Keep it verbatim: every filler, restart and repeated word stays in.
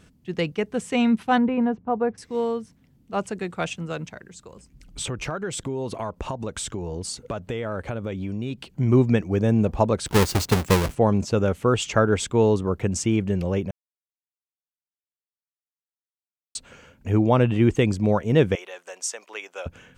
Do they get the same funding as public schools? Lots of good questions on charter schools. So charter schools are public schools, but they are kind of a unique movement within the public school system for reform. So the first charter schools were conceived in the late nineties, who wanted to do things more innovative than simply the